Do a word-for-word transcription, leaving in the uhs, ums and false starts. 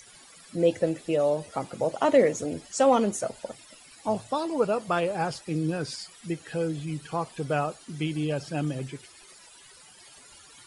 make them feel comfortable with others, and so on and so forth. I'll follow it up by asking this, because you talked about B D S M education.